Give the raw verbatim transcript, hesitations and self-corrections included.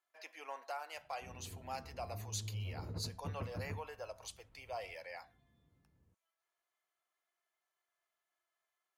Gli aspetti più lontani appaiono sfumati dalla foschia, secondo le regole della prospettiva aerea.